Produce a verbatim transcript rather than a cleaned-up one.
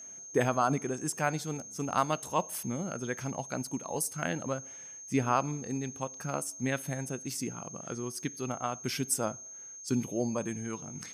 der Herr Warnecke, das ist gar nicht so ein, so ein armer Tropf, ne? Also der kann auch ganz gut austeilen, aber Sie haben in den Podcast mehr Fans, als ich sie habe. Also es gibt so eine Art Beschützer-Syndrom bei den Hörern.